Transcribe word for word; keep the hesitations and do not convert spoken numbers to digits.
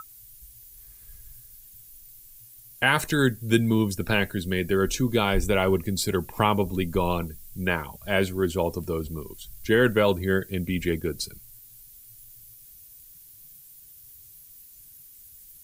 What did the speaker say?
After the moves the Packers made, there are two guys that I would consider probably gone now as a result of those moves. Jared Veldheer and B J Goodson.